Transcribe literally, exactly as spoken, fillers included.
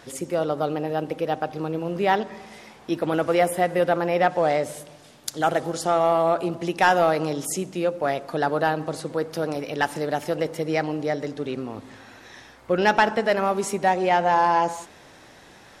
El sitio de los Dólmenes de Antequera, Patrimonio Mundial, y como no podía ser de otra manera, pues los recursos implicados en el sitio pues colaboran, por supuesto, en, el, en la celebración de este Día Mundial del Turismo. Por una parte, tenemos visitas guiadas